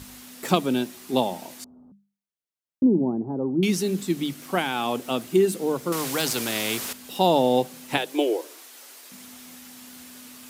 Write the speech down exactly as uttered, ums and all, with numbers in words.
covenant laws. Anyone had a reason to be proud of his or her resume, Paul had more.